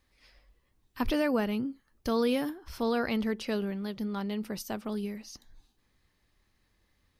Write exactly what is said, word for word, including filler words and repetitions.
After their wedding, Dolia, Fuller and her children lived in London for several years.